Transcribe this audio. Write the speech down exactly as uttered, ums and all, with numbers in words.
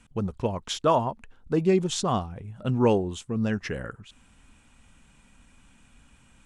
When the clock stopped, they gave a sigh and rose from their chairs.